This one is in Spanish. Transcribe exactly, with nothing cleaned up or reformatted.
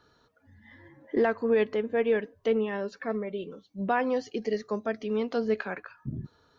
La cubierta inferior tenía dos camerinos, baños y tres compartimientos de carga.